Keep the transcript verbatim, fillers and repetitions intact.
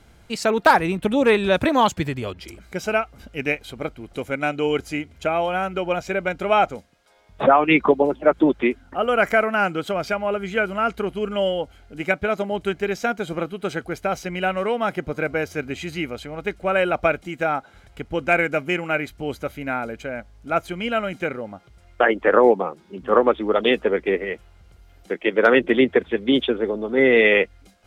Di salutare, di introdurre il primo ospite di oggi. Che sarà, ed è soprattutto, Fernando Orsi. Ciao Nando, buonasera e ben trovato. Ciao Nico, buonasera a tutti. Allora, caro Nando, insomma, siamo alla vigilia di un altro turno di campionato molto interessante, soprattutto c'è quest'asse Milano-Roma che potrebbe essere decisiva. Secondo te qual è la partita che può dare davvero una risposta finale? Cioè, Lazio-Milano o Inter-Roma? Dai, Inter-Roma, Inter-Roma sicuramente, perché, perché veramente l'Inter se vince, secondo me,